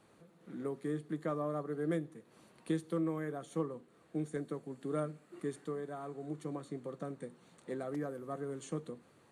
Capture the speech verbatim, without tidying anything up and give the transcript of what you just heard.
lo que he explicado ahora brevemente, que esto no era solo un centro cultural, que esto era algo mucho más importante en la vida del barrio del Soto,